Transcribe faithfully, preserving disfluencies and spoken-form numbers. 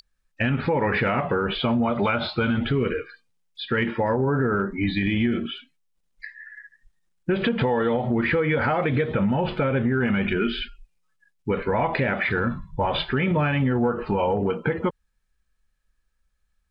and Photoshop are somewhat less than intuitive, straightforward, or easy to use. This tutorial will show you how to get the most out of your images with raw capture while streamlining your workflow with Pictoline.